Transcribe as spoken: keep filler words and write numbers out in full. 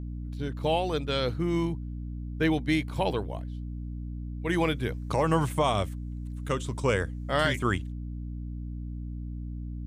to call and uh, who they will be caller-wise. What do you want to do? Caller number five, Coach LeClaire. All right. two three.